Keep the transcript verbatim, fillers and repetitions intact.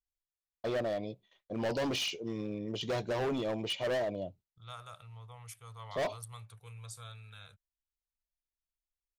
اي انا يعني الموضوع مش م- مش جهجهوني او مش حرقان يعني. لا لا، الموضوع مش كده طبعا، صح. لازم تكون مثلا